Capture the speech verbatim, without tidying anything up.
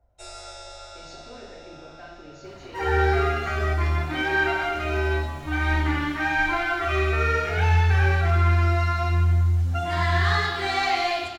Pensatore perché è importante nel senso che